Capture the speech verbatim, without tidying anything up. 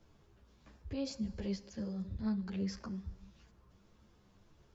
песня присцилла на английском